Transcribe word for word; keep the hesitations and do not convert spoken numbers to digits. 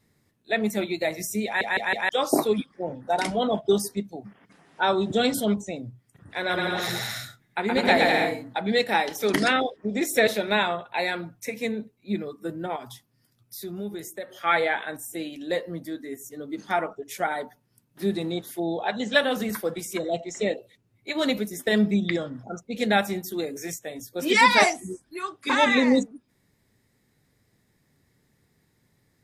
let me tell you guys, you see, I, I, I just so you know that I'm one of those people. I will join something and I'm I'll be make I'll be make So now in this session now, I am taking, you know, the nudge to move a step higher and say, let me do this, you know, be part of the tribe, do the needful. At least let us do it for this year. Like you said, even if it is ten billion, I'm speaking that into existence. Because yes, people, you can. People limit,